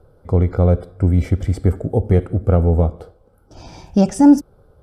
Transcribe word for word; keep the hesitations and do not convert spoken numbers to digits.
Kolika let tu výši příspěvku opět upravovat? Jak jsem